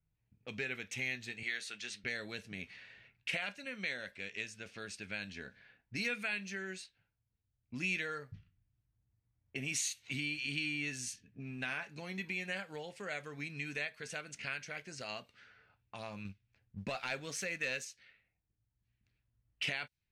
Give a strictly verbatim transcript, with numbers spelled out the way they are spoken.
a bit of a tangent here, so just bear with me. Captain America is the first Avenger. The Avengers leader, and he's, he he is not going to be in that role forever. We knew that. Chris Evans' contract is up. Um, but I will say this. Cap